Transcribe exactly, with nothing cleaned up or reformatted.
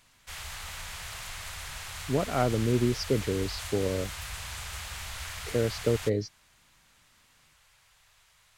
What are the movie schedules for Kerastotes?